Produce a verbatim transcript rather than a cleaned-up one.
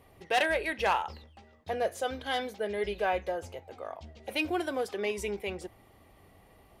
better at your job, and that sometimes the nerdy guy does get the girl. I think one of the most amazing things